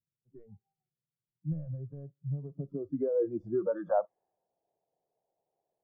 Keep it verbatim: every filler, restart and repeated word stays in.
thinking, man, they did, whoever put those together needs to do a better job.